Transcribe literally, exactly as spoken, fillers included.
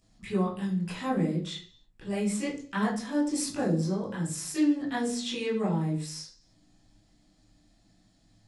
Of your own carriage, place it at her disposal as soon as she arrives.